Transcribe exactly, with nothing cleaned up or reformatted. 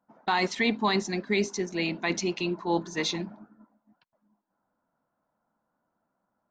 by three points and increased his lead by taking pole position.